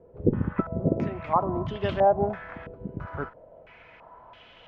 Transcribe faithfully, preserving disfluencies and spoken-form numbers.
zehn Grad und niedriger werden.